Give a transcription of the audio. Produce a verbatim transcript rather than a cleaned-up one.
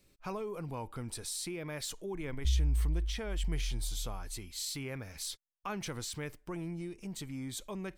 Hello and welcome to C M S Audio Mission from the Church Mission Society, C M S. I'm Trevor Smith, bringing you interviews on the